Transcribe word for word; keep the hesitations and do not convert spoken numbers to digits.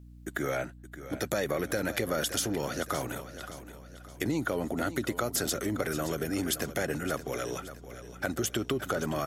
Nykyään, mutta päivä oli täynnä keväistä suloa ja kauneutta. Ja niin kauan kun hän piti katsensa ympärillä olevien ihmisten päiden yläpuolella, hän pystyy tutkailemaan